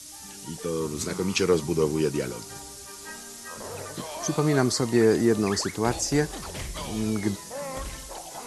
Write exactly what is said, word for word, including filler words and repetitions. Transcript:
I to znakomicie rozbudowuje dialogi. Przypominam sobie jedną sytuację, gdy